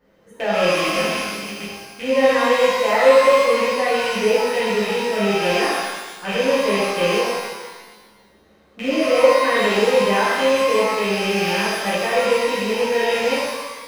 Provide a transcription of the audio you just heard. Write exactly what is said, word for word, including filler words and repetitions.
ಇಷ್ಟ ಹೋಗಿಲ್ಲ. ಈಗ ನಾನು ಕ್ಯಾರೆಟ್ ಕುಡಿಕಾಯಿ ಬೇಯಿಸ್ಕೊಂಡು ಬಿಡಿಸ್ಕೊಂಡಿದ್ವಲ್ಲ ಅದನ್ನು ಸೇರಿಸ್ತೇವೆ. ನೀವು ರೋಸ್ಟ್ ಮಾಡಿ ಜಾಸ್ತಿ ಸೇರಿಸ್ತೇನೆ. ಈಗ ತರಕಾರಿ ಬೇಯಿಸಿ ನೀರುಗಳನ್ನೇ